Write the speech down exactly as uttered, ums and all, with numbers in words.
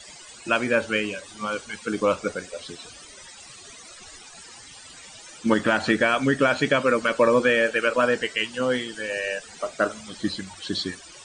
La vida es bella, es una de mis películas preferidas, sí, sí. Muy clásica, muy clásica, pero me acuerdo de, de verla de pequeño y de impactarme muchísimo, sí, sí.